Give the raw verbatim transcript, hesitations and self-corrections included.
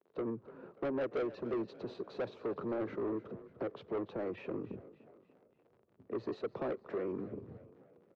them when their data leads to successful commercial exploitation? Is this a pipe dream?